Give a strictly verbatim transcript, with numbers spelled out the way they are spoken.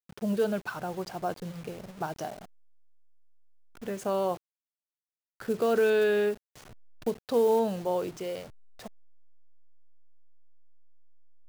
동전을 바라고 잡아주는 게 맞아요. 그래서 그거를 보통 뭐 이제